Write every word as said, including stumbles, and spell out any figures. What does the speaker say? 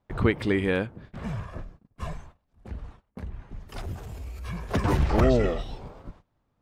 quickly here. Oh.